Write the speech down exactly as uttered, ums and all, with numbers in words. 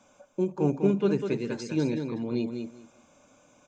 un conjunto de federaciones comunistas.